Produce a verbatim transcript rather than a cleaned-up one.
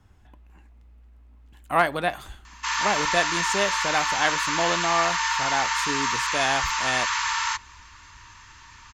All right, with that, all right, with that being said, shout out to Iverson Molinar. Shout out to the staff at